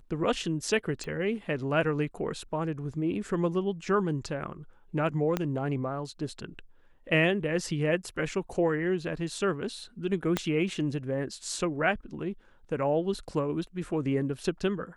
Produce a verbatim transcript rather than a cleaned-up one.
The Russian secretary had latterly corresponded with me from a little German town, not more than ninety miles distant, and as he had special couriers at his service, the negotiations advanced so rapidly that all was closed before the end of September.